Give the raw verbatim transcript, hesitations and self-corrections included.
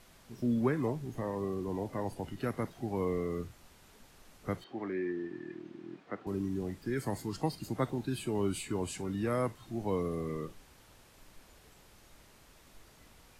Ouais, non, enfin, euh, non, non, pas, en tout cas, pas pour, euh, pas pour les, pas pour les minorités. Enfin, faut, je pense qu'il faut pas compter sur, sur, sur l'I A pour, euh,